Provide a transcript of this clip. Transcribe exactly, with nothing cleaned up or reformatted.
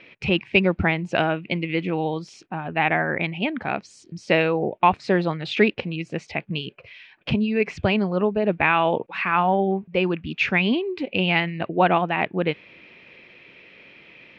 take fingerprints of individuals uh, that are in handcuffs. So officers on the street can use this technique. Can you explain a little bit about how they would be trained and what all that would